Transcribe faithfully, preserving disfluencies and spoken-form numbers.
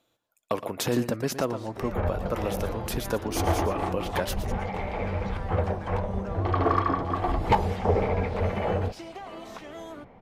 El Consell també estava molt preocupat per les denúncies d'abús sexual pels cascos.